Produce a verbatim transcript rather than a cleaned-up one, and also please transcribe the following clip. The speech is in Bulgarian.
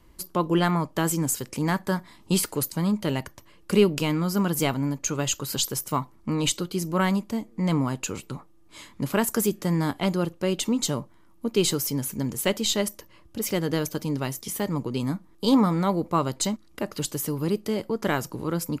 по-голяма от тази на светлината, изкуствен интелект, криогенно замразяване на човешко същество. Нищо от избораните не му е чуждо. Но в разказите на Едуард Пейдж Мичел, отишъл си на седемдесет и шест през хиляда деветстотин двадесет и седма година, има много повече, както ще се уверите от разговора с